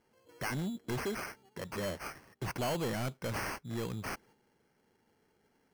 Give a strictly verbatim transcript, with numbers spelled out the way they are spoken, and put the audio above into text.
dann ist es der Jazz. Ich glaube ja, dass wir uns